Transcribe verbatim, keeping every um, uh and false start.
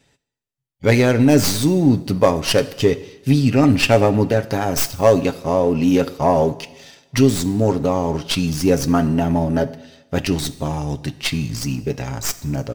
وگرنه زود باشد که ویران شوم و در دستهای خالی خاک جز مردار چیزی از من نماند و جز باد چیزی به دست ندارم.